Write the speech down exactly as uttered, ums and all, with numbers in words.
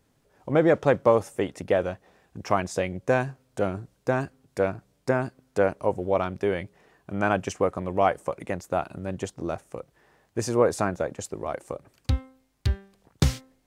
Or maybe I play both feet together and try and sing da, da, da, da, da, da over what I'm doing. And then I just work on the right foot against that and then just the left foot. This is what it sounds like, just the right foot.